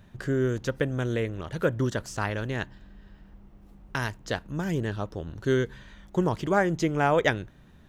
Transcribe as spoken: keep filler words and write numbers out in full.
คือจะเป็นมะเร็งเหรอถ้าเกิดดูจากไซส์แล้วเนี่ยอาจจะไม่นะครับผมคือคุณหมอคิดว่าจริงๆแล้วอย่าง